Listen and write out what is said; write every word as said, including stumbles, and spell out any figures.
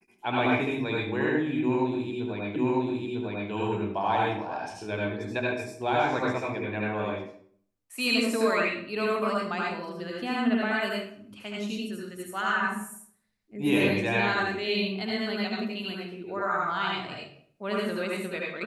I'm like thinking like, where do you normally even like normally even like go to buy glass? Because I'm it's, it's glass is like something I've never like see in a store. You don't go to like Michael's and be like, yeah, I'm gonna buy like ten sheets of this glass. It's yeah, like, exactly. It's not a thing. And then like I'm thinking like if you order online, like what is the risk of it breaking?